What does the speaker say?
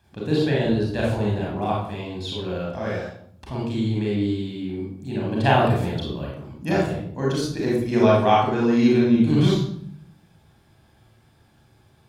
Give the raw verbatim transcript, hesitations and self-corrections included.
But this band is definitely in that rock vein, sort of oh, yeah. punky, maybe, you know, Metallica fans would like them. Yeah, I think. Or just if you like rockabilly even, you can mm-hmm. just...